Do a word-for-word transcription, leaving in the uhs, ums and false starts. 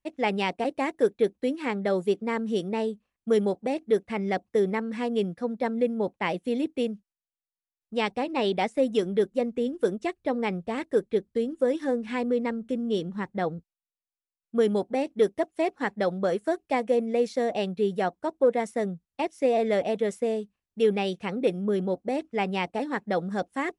là nhà cái cá cược trực tuyến hàng đầu Việt Nam hiện nay. mười một bet được thành lập từ năm hai nghìn không trăm lẻ một tại Philippines. Nhà cái này đã xây dựng được danh tiếng vững chắc trong ngành cá cược trực tuyến với hơn hai mươi năm kinh nghiệm hoạt động. mười một bet được cấp phép hoạt động bởi First Cagayan Leisure and Resort Corporation, F C L R C. Điều này khẳng định mười một bet là nhà cái hoạt động hợp pháp